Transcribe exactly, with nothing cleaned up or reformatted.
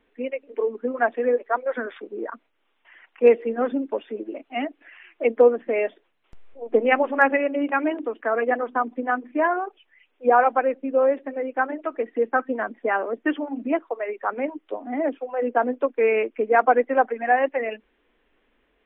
tiene que introducir una serie de cambios en su vida, que si no es imposible, ¿eh? Entonces, teníamos una serie de medicamentos que ahora ya no están financiados y ahora ha aparecido este medicamento que sí está financiado. Este es un viejo medicamento, ¿eh? Es un medicamento que, que ya aparece la primera vez en el